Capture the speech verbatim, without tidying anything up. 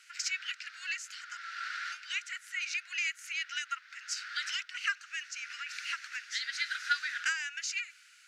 اختي بغيت البوليس تحضر وبغيت هاد السيد يجيبوا لي هاد السيد اللي ضرب بنتي. بغيت نلحق بنتي بغيت نلحق بنتي. ماشي ضربها ويهرب. اه ماشي